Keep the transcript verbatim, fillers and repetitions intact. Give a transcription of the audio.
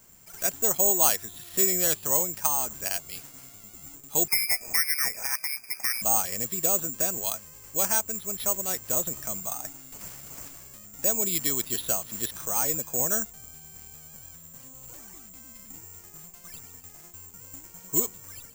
That's their whole life, is just sitting there throwing cogs at me. Hope by, and if he doesn't, then what? What happens when Shovel Knight doesn't come by? Then what do you do with yourself? You just cry in the corner? Whoop.